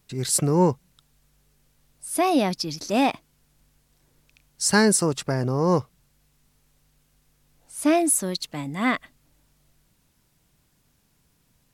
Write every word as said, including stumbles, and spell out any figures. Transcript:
Ирсэн үү? Сайн явж ирлээ. Сайн сууж байна уу? Сайн сууж байна.